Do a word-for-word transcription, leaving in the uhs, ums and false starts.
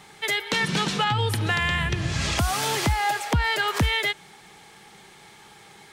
Mister Postman.